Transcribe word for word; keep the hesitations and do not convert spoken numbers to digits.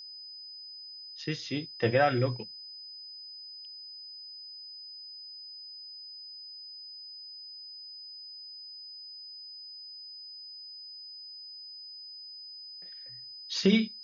Sí, sí, te quedas loco. Sí,